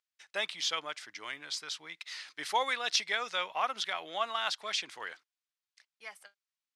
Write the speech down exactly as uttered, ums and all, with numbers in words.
Thank you so much for joining us this week. Before we let you go, though, Autumn's got one last question for you. Yes.